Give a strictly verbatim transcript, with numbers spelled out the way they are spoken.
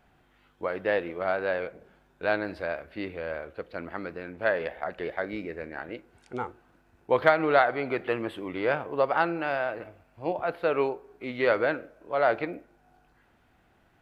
وإداري، وهذا لا ننسى فيه الكابتن محمد النفاعي حقيقة يعني. نعم. وكانوا لاعبين قد المسؤولية، وطبعا هو أثروا إيجابا، ولكن